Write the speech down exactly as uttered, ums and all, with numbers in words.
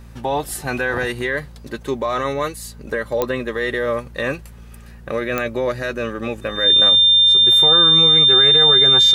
bolts, and they're right here, the two bottom ones. They're holding the radio in, and we're gonna go ahead and remove them right now. So before removing the radio, we're gonna show